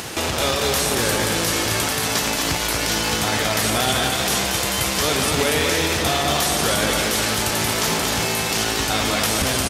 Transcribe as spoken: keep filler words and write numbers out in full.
But it's way off track. I'm like